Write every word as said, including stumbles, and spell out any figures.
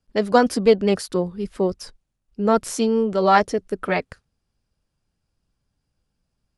They've gone to bed next door, he thought, not seeing the light at the crack.